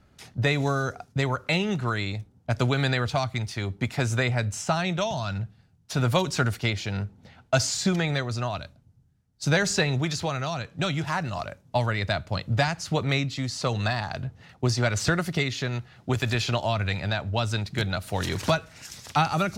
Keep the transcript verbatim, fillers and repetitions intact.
they were they were angry at the women they were talking to because they had signed on to the vote certification assuming there was an audit. So they're saying, we just want an audit. No, you had an audit already at that point. That's what made you so mad, was you had a certification with additional auditing, and that wasn't good enough for you. But I'm gonna